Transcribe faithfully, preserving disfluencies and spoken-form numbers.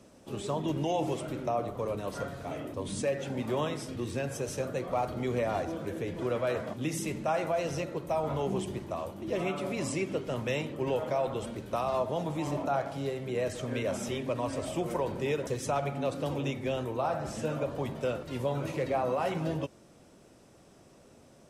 Construção do novo hospital de Coronel Sampaio. Então, sete milhões duzentos e sessenta e quatro mil reais. A prefeitura vai licitar e vai executar o novo hospital. E a gente visita também o local do hospital. Vamos visitar aqui a M S cento e sessenta e cinco, a nossa sul-fronteira. Vocês sabem que nós estamos ligando lá de Sangapuitã e vamos chegar lá em Mundo